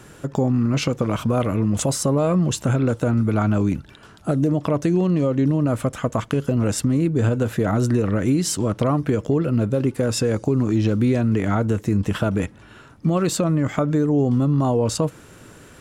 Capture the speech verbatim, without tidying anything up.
لكم نشرة الأخبار المفصلة مستهلة بالعناوين. الديمقراطيون يعلنون فتح تحقيق رسمي بهدف عزل الرئيس، وترامب يقول أن ذلك سيكون إيجابيا لإعادة انتخابه. موريسون يحذر مما وصف